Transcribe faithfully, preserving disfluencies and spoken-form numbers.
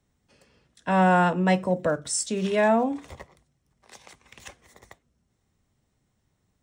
uh, Michael Burke Studio.